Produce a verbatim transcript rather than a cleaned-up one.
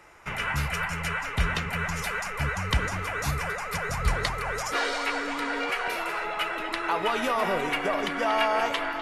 I want your yo yo.